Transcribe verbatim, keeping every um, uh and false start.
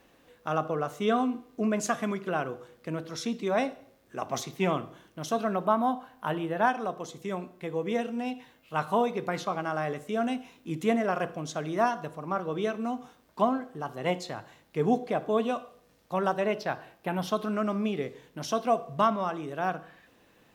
A la población un mensaje muy claro, que nuestro sitio es la oposición. Nosotros nos vamos a liderar la oposición, que gobierne Rajoy, que para eso ha ganado las elecciones y tiene la responsabilidad de formar gobierno con las derechas, que busque apoyo con las derechas, que a nosotros no nos mire. Nosotros vamos a liderar